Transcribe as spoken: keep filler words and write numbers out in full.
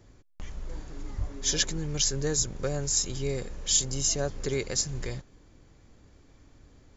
шишкин мерседес бенц е шестьдесят три снг